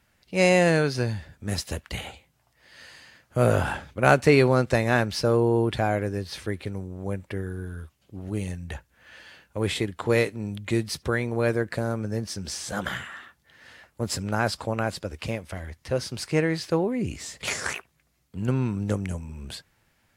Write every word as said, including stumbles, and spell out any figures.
Yeah, it was a messed up day. Uh, but I'll tell you one thing. I am so tired of this freaking winter wind. I wish it'd quit and good spring weather come and then some summer. Want some nice cool nights by the campfire. Tell some scary stories. Num num nums.